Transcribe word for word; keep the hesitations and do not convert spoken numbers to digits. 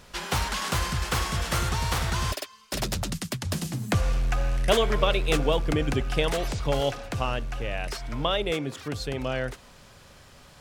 Hello, everybody, and welcome into the Camel Call Podcast. My name is Chris Sameyer.